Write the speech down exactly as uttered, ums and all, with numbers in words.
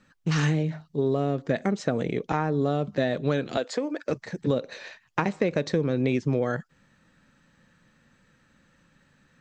I love that. I'm telling you, I love that when a tuna uh, c look, I think a tuna needs more